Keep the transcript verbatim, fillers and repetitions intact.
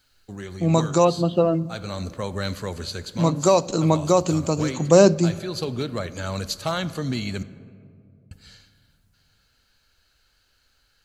ومجات مثلا مجات المجات اللي بتاعت الكوبايات دي.